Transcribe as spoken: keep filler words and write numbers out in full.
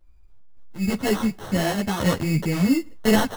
because you care about what you're doing, but that's